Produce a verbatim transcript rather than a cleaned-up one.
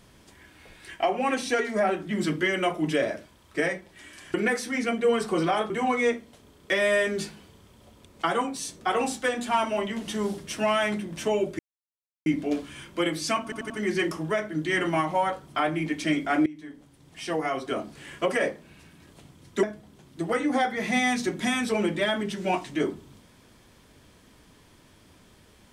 I want to show you how to use a bare knuckle jab, okay? The next reason I'm doing is because a lot of people are doing it, and I don't, I don't spend time on YouTube trying to troll people, but if something is incorrect and dear to my heart, I need to change, I need to show how it's done. Okay, the, the way you have your hands depends on the damage you want to do.